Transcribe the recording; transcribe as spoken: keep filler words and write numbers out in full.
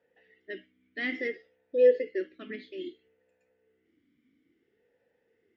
Advances Music Publishing.